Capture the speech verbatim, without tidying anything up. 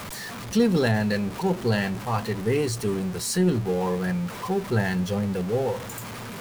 Cleveland and Copeland parted ways during the Civil War when Copeland joined the war.